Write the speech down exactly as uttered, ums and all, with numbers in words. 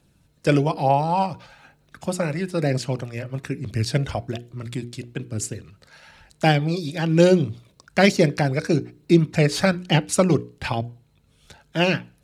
จะรู้ว่าอ๋อโฆษณาที่แสดงโชว์ตรงนี้มันคือ impression top แหละมันคือคิดเป็นเปอร์เซ็นต์แต่มีอีกอันนึงใกล้เคียงกันก็คือ impression absolute top อ่ะ